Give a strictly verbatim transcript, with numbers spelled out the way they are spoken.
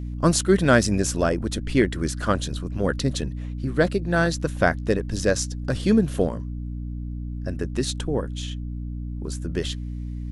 On scrutinizing this light, which appeared to his conscience with more attention, he recognized the fact that it possessed a human form, and that this torch was the bishop.